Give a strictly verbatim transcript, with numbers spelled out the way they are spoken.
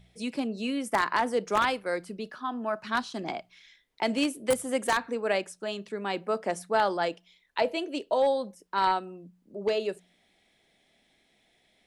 You can use that as a driver to become more passionate. And these, this is exactly what I explained through my book as well. Like, I think the old um, way of